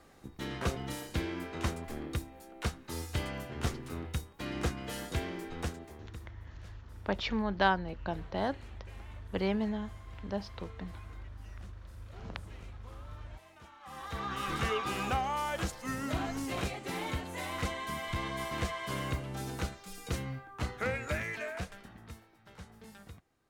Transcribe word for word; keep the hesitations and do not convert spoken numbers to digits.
Почему данный контент временно доступен?